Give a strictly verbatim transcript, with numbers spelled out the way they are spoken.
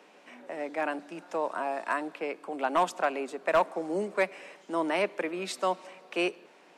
eh, garantito eh, anche con la nostra legge, però comunque non è previsto che